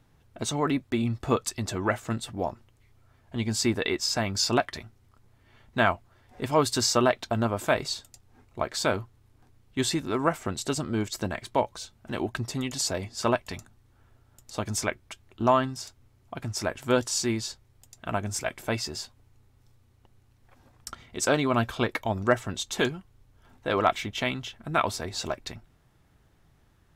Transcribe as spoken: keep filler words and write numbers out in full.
has already been put into reference one, and you can see that it's saying selecting. Now, if I was to select another face, like so, you'll see that the reference doesn't move to the next box, and it will continue to say selecting. So I can select lines, I can select vertices, and I can select faces. It's only when I click on reference two that it will actually change, and that will say selecting.